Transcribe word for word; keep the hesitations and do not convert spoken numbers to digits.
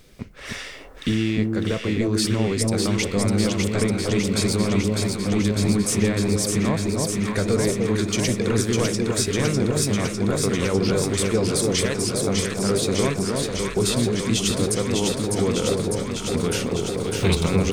И когда появилась новость о том, что между вторым и третьим сезоном будет мультсериальный спин-офф, который будет чуть-чуть развивать эту вселенную, по которой я уже успел заскучать, вспомнить второй сезон осенью две тысячи двадцатого года вышел. То есть он уже